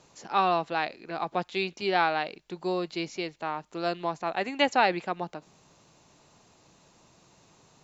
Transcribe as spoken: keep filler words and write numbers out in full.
out of like the opportunity lah like to go J_C and stuff to learn more stuff I think that's why I become more talk